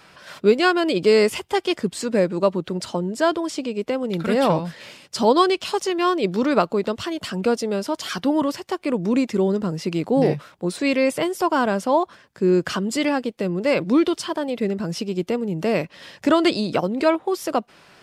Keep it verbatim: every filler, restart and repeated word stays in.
왜냐하면 이게 세탁기 급수 밸브가 보통 전자동식이기 때문인데요. 그렇죠. 전원이 켜지면 이 물을 막고 있던 판이 당겨지면서 자동으로 세탁기로 물이 들어오는 방식이고 네. 뭐 수위를 센서가 알아서 그 감지를 하기 때문에 물도 차단이 되는 방식이기 때문인데 그런데 이 연결 호스가